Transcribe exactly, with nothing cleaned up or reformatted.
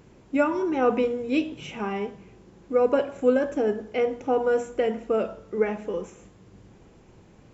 Yong Melvin Yik Chye Robert Fullerton and Thomas Stamford Raffles